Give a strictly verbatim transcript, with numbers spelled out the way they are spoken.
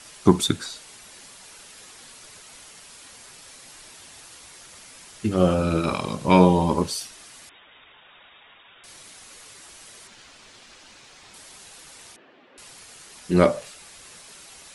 توب ستة. اه آه، أرسنال. لا.